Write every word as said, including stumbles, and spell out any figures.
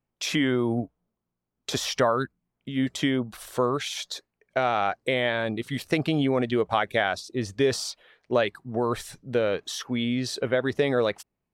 to to start YouTube first? Uh, and if you're thinking you want to do a podcast, is this like worth the squeeze of everything, or like